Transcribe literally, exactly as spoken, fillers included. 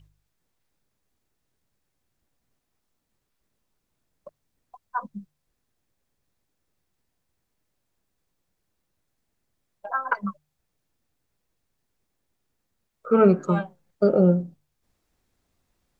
그러니까. 어, 어.